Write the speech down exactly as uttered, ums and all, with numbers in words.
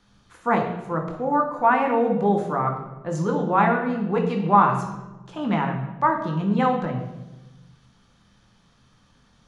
Frightened for a poor, quiet old bullfrog, as little wiry, wicked Wasp came at him, barking and yelping.